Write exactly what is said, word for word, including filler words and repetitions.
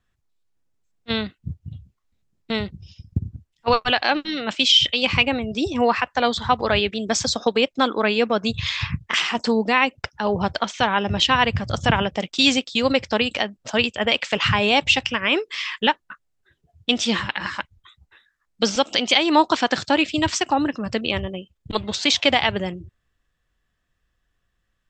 مم. مم. هو لا، مفيش اي حاجه من دي. هو حتى لو صحاب قريبين، بس صحوبيتنا القريبه دي هتوجعك او هتاثر على مشاعرك، هتاثر على تركيزك، يومك، طريقه طريقه ادائك في الحياه بشكل عام. لا، انت بالظبط، انت اي موقف هتختاري فيه نفسك عمرك ما هتبقي انانيه. ما تبصيش كده ابدا.